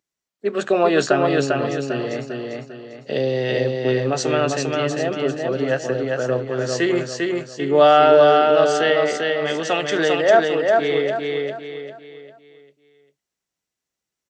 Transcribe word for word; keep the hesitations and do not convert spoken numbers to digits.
Y pues como ellos también, ellos también, ellos también, este, eh, pues más o menos más o menos entienden, pues podría ser, pero pues sí, sí, igual, no sé, no sé, me gusta mucho la idea porque